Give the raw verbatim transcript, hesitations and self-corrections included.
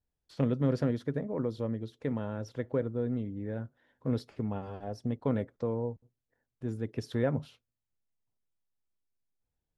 Son los mejores amigos que tengo, los amigos que más recuerdo de mi vida, con los que más me conecto desde que estudiamos.